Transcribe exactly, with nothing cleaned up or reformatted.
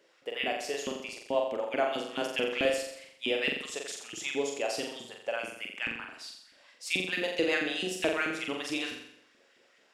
tener acceso anticipo a programas masterclass y eventos exclusivos que hacemos detrás de cámaras. Simplemente ve a mi Instagram, si no me sigues,